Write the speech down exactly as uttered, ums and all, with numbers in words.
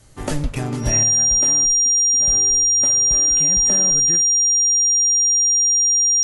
Think I'm mad. Can't tell the difference.